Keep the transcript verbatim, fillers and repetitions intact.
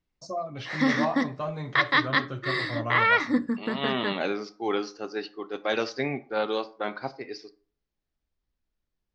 Wasser, 'ne Stunde warten und dann den Kaffee, dann wird der Körper von alleine wach. Hm, also, das ist gut, das ist tatsächlich gut, weil das Ding, da du hast beim Kaffee ist es